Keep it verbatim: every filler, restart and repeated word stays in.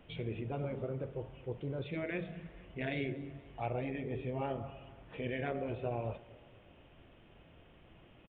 solicitando diferentes postulaciones y ahí, a raíz de que se van generando esas